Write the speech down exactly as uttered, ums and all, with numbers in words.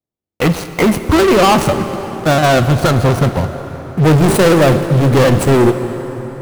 It's it's pretty awesome uh, for something so simple. Would you say like you get into